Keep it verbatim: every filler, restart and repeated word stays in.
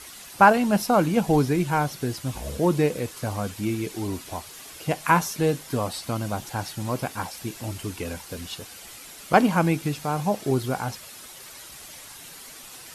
برای مثال یه حوزه‌ای هست به اسم خود اتحادیه اروپا که اصل داستان و تصمیمات اصلی اون تو گرفته میشه، ولی همه کشورها عضو اصل